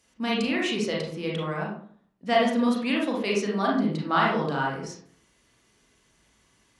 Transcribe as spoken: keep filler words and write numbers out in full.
My dear, she said to Theodora, that is the most beautiful face in London to my old eyes.